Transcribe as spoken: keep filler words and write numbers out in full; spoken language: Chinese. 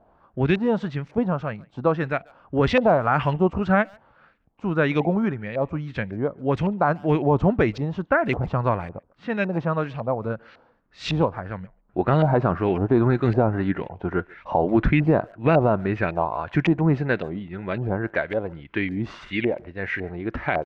我对这件事情非常上瘾，直到现在。我现在来杭州出差，住在一个公寓里面，要住一整个月。我从南我我从北京是带了一块香皂来的，现在那个香皂就躺在我的洗手台上面。我刚才还想说，我说这东西更像是一种就是好物推荐，万万没想到啊，就这东西现在等于已经完全是改变了你对于洗脸这件事情的一个态